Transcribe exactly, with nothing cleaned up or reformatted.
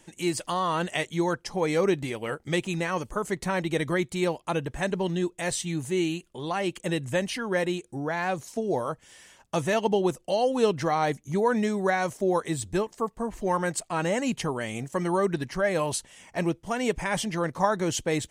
is on at your Toyota dealer, making now the perfect time to get a great deal on a dependable new S U V like an adventure-ready RAV four. Available with all-wheel drive, your new RAV four is built for performance on any terrain, from the road to the trails, and with plenty of passenger and cargo space,